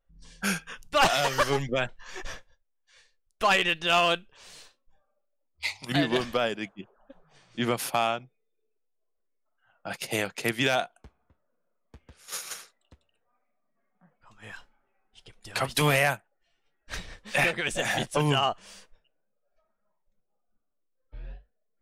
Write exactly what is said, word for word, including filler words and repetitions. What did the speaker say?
Uh, Beide down. Wir wurden beide überfahren. Okay, okay, wieder. Komm her. Ich geb dir. Komm recht. Du her. Junge, wir sind viel zu nah.